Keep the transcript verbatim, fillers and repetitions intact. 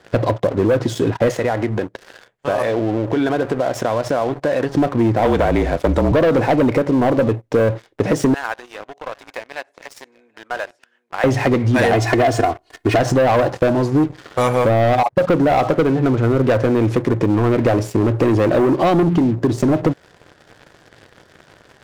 كانت ابطا، دلوقتي الحياه سريعه جدا، ف... اه وكل مدى بتبقى اسرع واسرع، وانت رتمك بيتعود عليها، فانت مجرد الحاجه اللي كانت النهارده بت... بتحس انها عاديه، بكره تيجي تعملها تحس ان بالملل، عايز حاجه جديده، ايوه عايز حاجه اسرع، مش عايز تضيع وقت، فاهم قصدي؟ اه فاعتقد لا اعتقد ان احنا مش هنرجع تاني لفكره ان هو نرجع للسينمات تاني زي الاول. اه ممكن السينمات